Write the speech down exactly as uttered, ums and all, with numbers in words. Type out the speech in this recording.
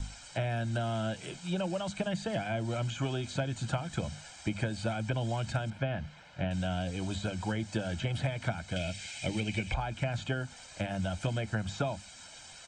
And, uh, you know, what else can I say? I, I'm just really excited to talk to him because uh, I've been a longtime fan. And uh, it was a great uh, James Hancock, uh, a really good podcaster and uh, filmmaker himself.